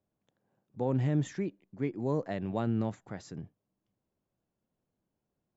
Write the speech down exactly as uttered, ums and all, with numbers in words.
Bonham Street Great World and One North Crescent